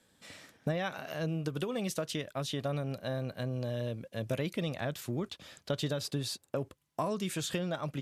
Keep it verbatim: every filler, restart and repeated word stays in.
Nou ja, en de bedoeling is dat je, als je dan een, een, een, een berekening uitvoert, dat je dat dus op al die verschillende